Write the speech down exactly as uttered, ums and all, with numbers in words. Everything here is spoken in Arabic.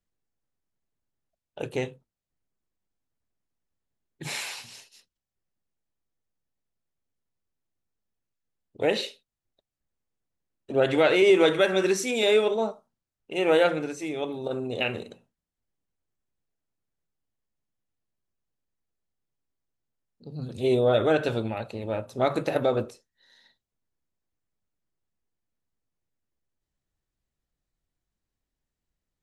Ok. ماشي. الواجبات، ايه الواجبات المدرسية، اي والله. ايه الواجبات المدرسية والله إني يعني. ايه، وانا اتفق معك، ايه بعد ما كنت احب ابد.